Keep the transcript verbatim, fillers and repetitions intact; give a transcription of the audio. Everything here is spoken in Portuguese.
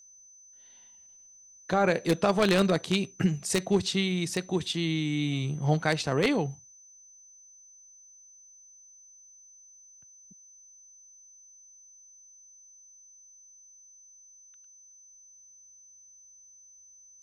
Cara, eu tava olhando aqui. Você curte, você curte Honkai Star Rail?